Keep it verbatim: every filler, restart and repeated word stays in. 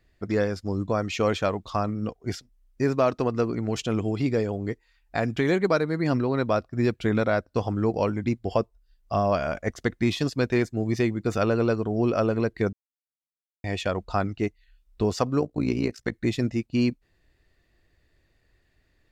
दिया है इस मूवी को। I am sure Shahrukh Khan इस इस बार तो मतलब इमोशनल हो ही गए होंगे। एंड ट्रेलर के बारे में भी हम लोगों ने बात की थी, जब ट्रेलर आया तो हम लोग ऑलरेडी बहुत एक्सपेक्टेशंस uh, में थे इस मूवी से, बिकॉज अलग अलग रोल अलग अलग किरदार हैं शाहरुख खान के, तो सब लोग को यही एक्सपेक्टेशन थी कि